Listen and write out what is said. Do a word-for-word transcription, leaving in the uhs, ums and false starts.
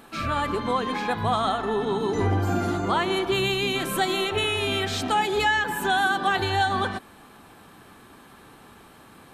Жать больше пару, пойди заяви, что я заболел.